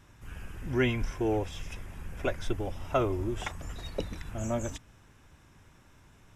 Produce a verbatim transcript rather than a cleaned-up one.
reinforced flexible hose, and I'm going to